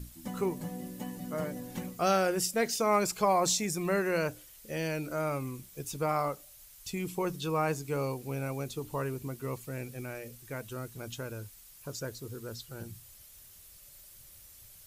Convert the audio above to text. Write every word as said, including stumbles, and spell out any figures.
Cool. All right. Uh, this next song is called She's a Murderer, and um, it's about two fourth of Julys ago when I went to a party with my girlfriend and I got drunk and I tried to have sex with her best friend.